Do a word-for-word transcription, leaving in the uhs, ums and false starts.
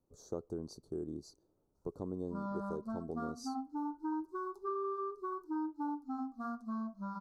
shrug their insecurities, but coming in with like humbleness